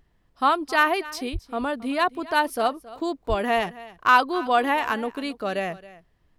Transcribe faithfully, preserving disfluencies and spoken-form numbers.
हम चाहैत छी हमर धिया पुतासब खूब पढ़य, आगू बढ़य आ नौकरी करय।